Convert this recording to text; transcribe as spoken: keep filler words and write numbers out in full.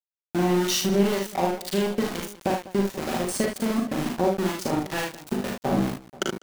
Ein schnelles Auftreten ist dafür Voraussetzung, um Aufmerksamkeit zu bekommen.